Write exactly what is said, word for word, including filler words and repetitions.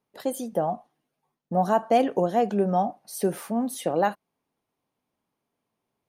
Président, mon rappel au règlement se fonde sur l'article